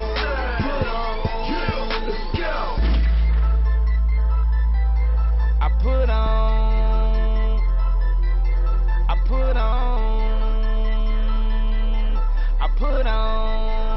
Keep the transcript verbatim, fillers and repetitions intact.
I put on, I put on, I put on.